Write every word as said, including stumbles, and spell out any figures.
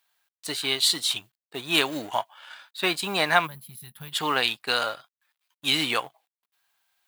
这些事情的业务、哦、所以今年他们其实推出了一个一日游，